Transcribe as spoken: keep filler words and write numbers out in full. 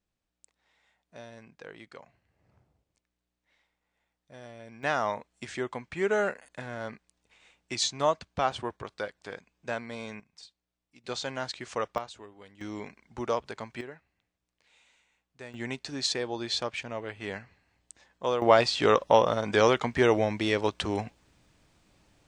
And there you go. And now, if your computer um, is not password protected, that means it doesn't ask you for a password when you boot up the computer, then you need to disable this option over here. Otherwise, your uh, the other computer won't be able to